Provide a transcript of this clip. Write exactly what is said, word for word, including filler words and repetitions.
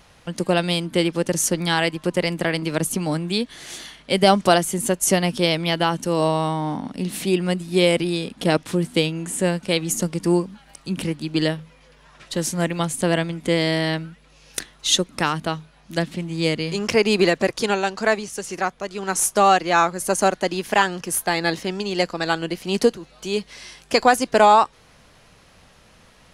molto con la mente, di poter sognare, di poter entrare in diversi mondi, ed è un po' la sensazione che mi ha dato il film di ieri, che è Poor Things, che hai visto anche tu, incredibile. Cioè sono rimasta veramente scioccata dal film di ieri. Incredibile, per chi non l'ha ancora visto si tratta di una storia, questa sorta di Frankenstein al femminile come l'hanno definito tutti, che quasi però